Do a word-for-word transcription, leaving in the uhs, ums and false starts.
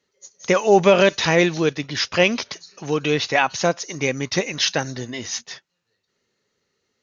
Der obere Teil wurde gesprengt, wodurch der Absatz in der Mitte entstanden ist.